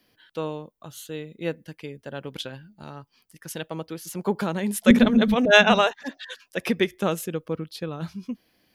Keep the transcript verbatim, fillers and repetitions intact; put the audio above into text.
to asi je taky teda dobře. A teďka si nepamatuju, jestli jsem koukala na Instagram nebo ne, ale taky bych to asi doporučila.